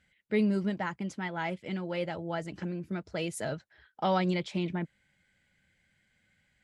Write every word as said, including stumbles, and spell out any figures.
bring movement back into my life in a way that wasn't coming from a place of, oh, I need to change my